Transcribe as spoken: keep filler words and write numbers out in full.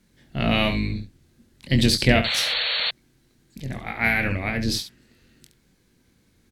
um, and just kept, you know, I, I don't know, I just,